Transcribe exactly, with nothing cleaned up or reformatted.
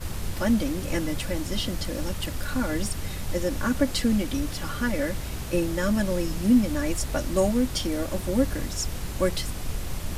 Funding and the transition to electric cars is an opportunity to hire a nominally unionized but lower tier of workers, or to,